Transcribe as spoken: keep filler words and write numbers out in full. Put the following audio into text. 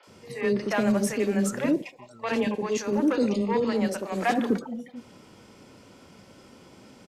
Тетяни Василівни Скрипки про створення робочої групи з розроблення законопроекту